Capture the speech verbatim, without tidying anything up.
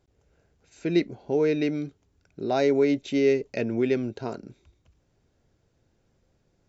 Philip Hoalim Lai Weijie and William Tan